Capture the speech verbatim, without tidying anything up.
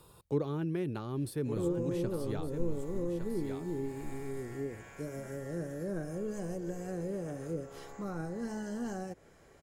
قرآن میں نام سے مذکور شخصیات